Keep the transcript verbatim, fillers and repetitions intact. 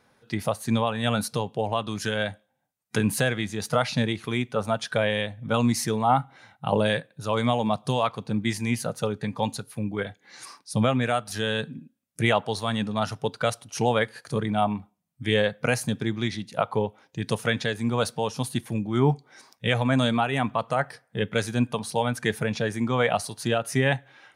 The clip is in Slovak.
Tí fascinovali nielen z toho pohľadu, že ten servis je strašne rýchly, tá značka je veľmi silná, ale zaujímalo ma to, ako ten biznis a celý ten koncept funguje. Som veľmi rád, že prijal pozvanie do nášho podcastu človek, ktorý nám vie presne priblížiť, ako tieto franchisingové spoločnosti fungujú. Jeho meno je Marián Patak, je prezidentom Slovenskej franchisingovej asociácie.